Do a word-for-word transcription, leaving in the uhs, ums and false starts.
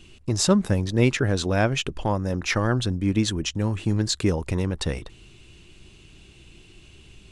In some things nature has lavished upon them charms and beauties which no human skill can imitate.